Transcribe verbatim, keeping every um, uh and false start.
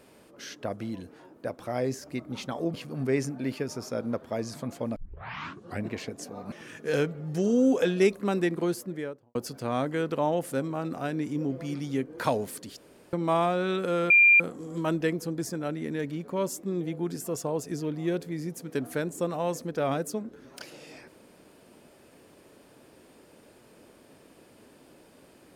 stabil. Der Preis geht nicht nach oben, um Wesentliches, es sei denn, der Preis ist von vornherein eingeschätzt worden. Äh, wo legt man den größten Wert heutzutage drauf, wenn man eine Immobilie kauft? Ich denke mal, äh, man denkt so ein bisschen an die Energiekosten. Wie gut ist das Haus isoliert? Wie sieht es mit den Fenstern aus, mit der Heizung?